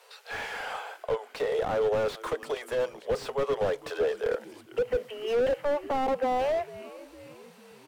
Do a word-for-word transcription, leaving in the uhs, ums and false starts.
Okay, I will ask quickly then, what's the weather like today there? It's a beautiful fall day.